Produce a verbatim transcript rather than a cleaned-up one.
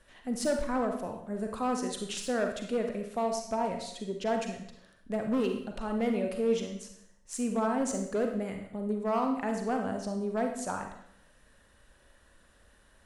And so powerful are the causes which serve to give a false bias to the judgment, that we, upon many occasions, see wise and good men on the wrong as well as on the right side.